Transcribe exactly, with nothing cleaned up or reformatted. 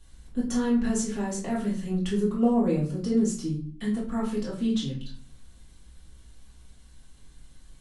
But time pacifies everything to the glory of the dynasty and the profit of Egypt.